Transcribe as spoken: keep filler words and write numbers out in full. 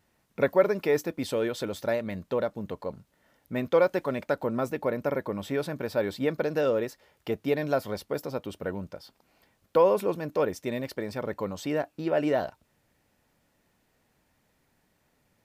Recuerden que este episodio se los trae Mentora punto com. Mentora te conecta con más de cuarenta reconocidos empresarios y emprendedores que tienen las respuestas a tus preguntas. Todos los mentores tienen experiencia reconocida y validada.